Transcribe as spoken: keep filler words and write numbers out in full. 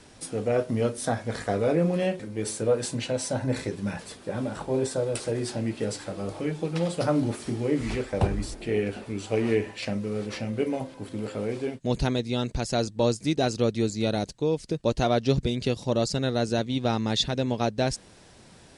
و بعد میاد صحن خبرمونه، به اصطلاح اسمش از صحن خدمت که هم اخبار سراسری است، هم یکی از خبرهای خود ماست و هم گفتگوهای ویژه خبری است که روزهای شنبه و دوشنبه ما گفتگو خبری داریم. معتمدیان پس از بازدید از رادیو زیارت گفت با توجه به اینکه خراسان رضوی و مشهد مقدس